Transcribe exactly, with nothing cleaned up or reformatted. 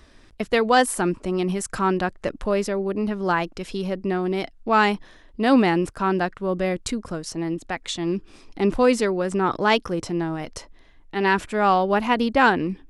If there was something in his conduct that Poyser wouldn't have liked if he had known it, why, no man's conduct will bear too close an inspection, and Poyser was not likely to know it. And after all, what had he done?